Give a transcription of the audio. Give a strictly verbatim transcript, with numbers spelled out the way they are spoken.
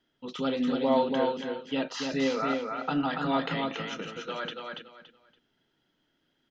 was dwelling in the world of Yatsira, unlike Arcane Games, which was divided.